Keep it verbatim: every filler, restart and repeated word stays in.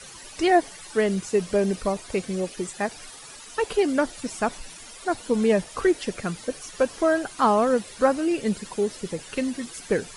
"Dear friend," said Bonaparte, taking off his hat, "I came not to sup, not for mere creature comforts, but for an hour of brotherly intercourse with a kindred spirit."